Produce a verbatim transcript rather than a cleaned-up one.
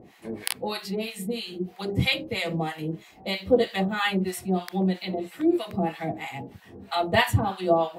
or Jay-Z would take their money and put it behind this young woman and improve upon her act. Um, that's how we all